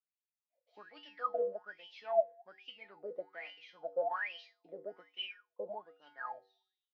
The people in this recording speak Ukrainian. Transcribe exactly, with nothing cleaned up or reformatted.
Щоб бути добрим викладачем, необхідно любити те, що викладаєш, і любити тих, кому викладаєш.